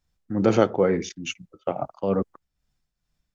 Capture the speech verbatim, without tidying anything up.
مدافع كويس مش مدافع خارق.